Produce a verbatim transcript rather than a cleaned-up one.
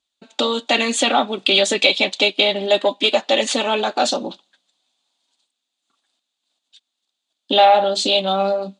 todo estar encerrado, porque yo sé que hay gente que le complica estar encerrado en la casa, pues. Claro, sí, no.